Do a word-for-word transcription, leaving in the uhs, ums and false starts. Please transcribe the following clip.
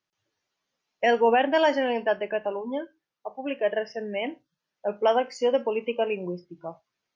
El Govern de la Generalitat de Catalunya ha publicat recentment el Pla d'Acció de Política Lingüística.